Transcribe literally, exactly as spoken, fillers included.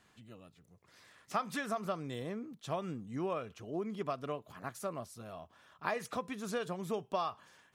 죽여가지고. 삼칠삼삼님, 전 유월 좋은 기 받으러 관악산 왔어요. 아이스 커피 주세요, 정수 오빠.